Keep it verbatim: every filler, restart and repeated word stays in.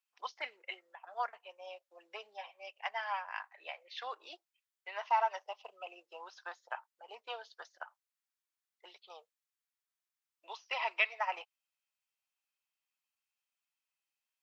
وسط ال العمارة هناك والدنيا هناك، أنا يعني شوقي إن أنا فعلًا أسافر ماليزيا وسويسرا، ماليزيا وسويسرا الاتنين. بُصّي هاتجنن عليهم.